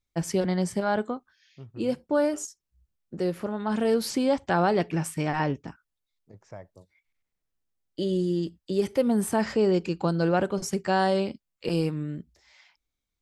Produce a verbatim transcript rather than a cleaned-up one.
en ese barco. Y uh-huh. después, de forma más reducida, estaba la clase alta. Exacto. Y, y este mensaje de que cuando el barco se cae, eh,